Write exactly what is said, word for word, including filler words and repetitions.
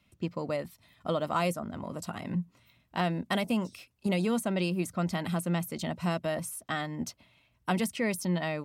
people with a lot of eyes on them all the time. Um, and I think, you know, you're somebody whose content has a message and a purpose. And I'm just curious to know